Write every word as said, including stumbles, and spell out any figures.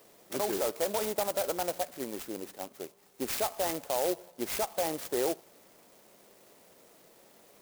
And also, Ken, what have you done about the manufacturing industry in this country? You've shut down coal, you've shut down steel,